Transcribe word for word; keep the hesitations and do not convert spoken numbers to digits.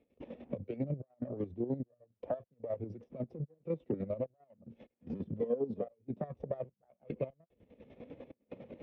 of being an environment where he's doing drugs, talking about his extensive drug history in that environment. This goes, uh, he talks about alabama.